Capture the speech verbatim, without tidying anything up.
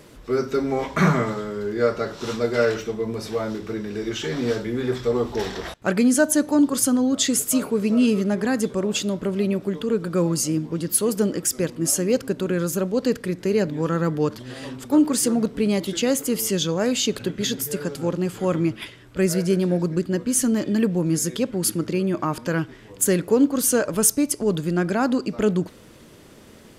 Поэтому я так предлагаю, чтобы мы с вами приняли решение и объявили второй конкурс. Организация конкурса на лучший стих о вине и винограде поручена Управлению культуры Гагаузии. Будет создан экспертный совет, который разработает критерии отбора работ. В конкурсе могут принять участие все желающие, кто пишет в стихотворной форме. Произведения могут быть написаны на любом языке по усмотрению автора. Цель конкурса – воспеть оду винограду и продукту.